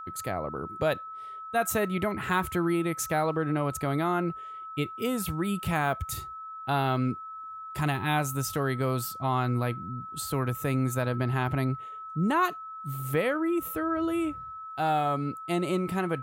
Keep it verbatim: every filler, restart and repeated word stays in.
Excalibur. But that said, you don't have to read Excalibur to know what's going on. It is recapped um, kind of as the story goes on, like sort of things that have been happening. Not very thoroughly, um, and in kind of a